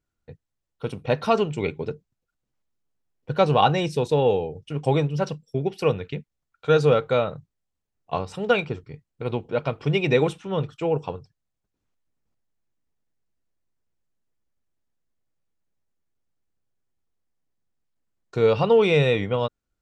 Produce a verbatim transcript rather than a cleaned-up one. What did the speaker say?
그 좀 백화점 쪽에 있거든. 백화점 안에 있어서 좀 거기는 좀 살짝 고급스러운 느낌? 그래서 약간 아 상당히 해줄게. 그러니까 너 약간 분위기 내고 싶으면 그쪽으로 가면 돼. 그 하노이에 유명한